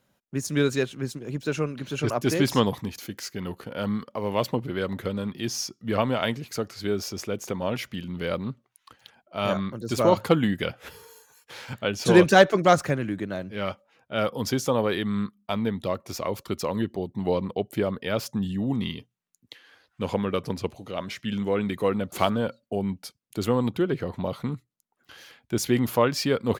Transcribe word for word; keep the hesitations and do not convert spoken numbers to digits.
Wissen wir das jetzt? Gibt es ja schon, gibt's ja schon das, Updates? Das wissen wir noch nicht fix genug. Ähm, aber was wir bewerben können, ist, wir haben ja eigentlich gesagt, dass wir das das letzte Mal spielen werden. Ähm, ja, das, das war auch keine Lüge. Also, zu dem Zeitpunkt war es keine Lüge, nein. Ja, äh, uns ist dann aber eben an dem Tag des Auftritts angeboten worden, ob wir am ersten Juni noch einmal dort unser Programm spielen wollen, die Goldene Pfanne. Und das werden wir natürlich auch machen. Deswegen, falls ihr noch